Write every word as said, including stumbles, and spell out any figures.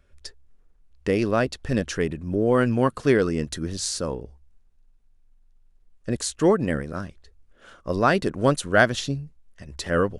Daylight penetrated more and more clearly into his soul. An extraordinary light, a light at once ravishing and terrible.